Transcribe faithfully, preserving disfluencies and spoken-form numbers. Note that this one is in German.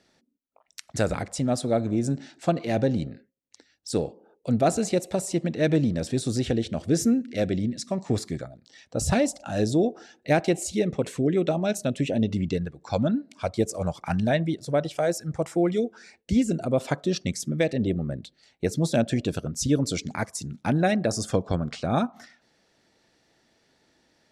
Zersagziehen war es sogar gewesen von Air Berlin. So, und was ist jetzt passiert mit Air Berlin? Das wirst du sicherlich noch wissen. Air Berlin ist Konkurs gegangen. Das heißt also, er hat jetzt hier im Portfolio damals natürlich eine Dividende bekommen, hat jetzt auch noch Anleihen, wie, soweit ich weiß, im Portfolio. Die sind aber faktisch nichts mehr wert in dem Moment. Jetzt muss er natürlich differenzieren zwischen Aktien und Anleihen, das ist vollkommen klar.